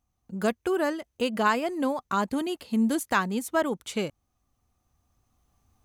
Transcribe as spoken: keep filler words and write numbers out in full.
Guttural એ ગાયનનું આધુનિક હિન્દુસ્તાની સ્વરૂપ છે.